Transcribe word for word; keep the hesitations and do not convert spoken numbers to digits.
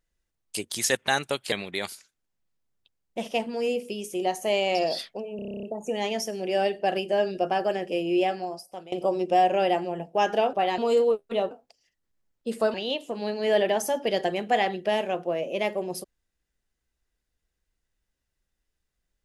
que quise tanto que murió. Es que es muy difícil. Hace un, casi un año se murió el perrito de mi papá con el que vivíamos también con mi perro, éramos los cuatro. Para muy duro. Y fue para mí, fue muy, muy doloroso, pero también para mi perro, pues era como su